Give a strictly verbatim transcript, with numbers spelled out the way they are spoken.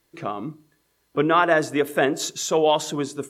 come, but not as the offense, so also is the